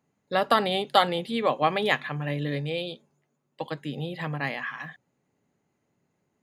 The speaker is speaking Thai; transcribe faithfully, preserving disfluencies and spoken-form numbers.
แล้วตอนนี้ ตอนนี้ที่บอกว่าไม่อยากทำอะไรเลยนี่ ปกตินี่ทำอะไรอะคะ?